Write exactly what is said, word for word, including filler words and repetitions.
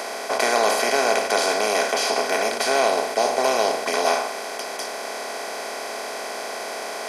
Queda la Fira d'Artesania que s'organitza al poble del Pilar.